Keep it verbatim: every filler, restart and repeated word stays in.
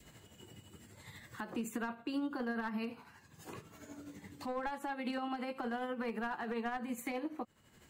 हा तिसरा pink colour आहे. थोडासा व्हिडिओमध्ये कलर वेगळा वेगळा दिसेल,